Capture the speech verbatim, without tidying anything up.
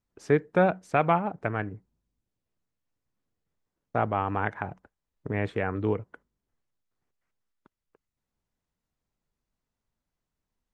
ستة سبعة تمانية. سبعة، معاك حق. ماشي يا عم، دورك.